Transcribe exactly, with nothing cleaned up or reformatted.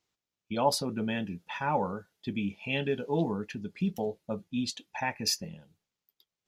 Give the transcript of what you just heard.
He also demanded power to be handed over to the people of East Pakistan.